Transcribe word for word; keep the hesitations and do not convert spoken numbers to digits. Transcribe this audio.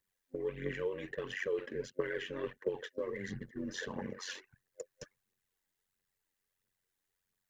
who usually tells short, inspirational folk stories between songs.